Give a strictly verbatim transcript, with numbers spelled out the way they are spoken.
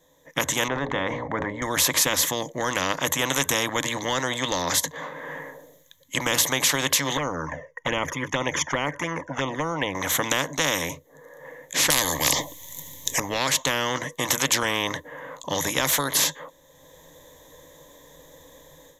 At the end of the day, whether you were successful or not, at the end of the day, whether you won or you lost, you must make sure that you learn. And after you've done extracting the learning from that day, shower well and wash down into the drain all the efforts,